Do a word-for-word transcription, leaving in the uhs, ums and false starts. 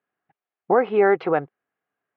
We're here to